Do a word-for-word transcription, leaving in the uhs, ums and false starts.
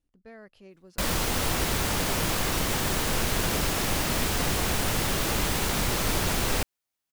The barricade was open.